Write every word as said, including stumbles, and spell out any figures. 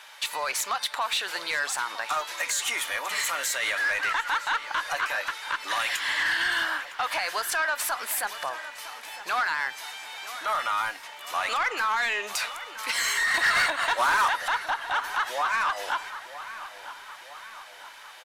Voice, much posher than yours, Andy. Oh, excuse me, what are you trying to say, young lady? Okay, like... Okay, we'll start off something simple. Northern Ireland. Northern Ireland, like... Northern Ireland. Wow. Wow.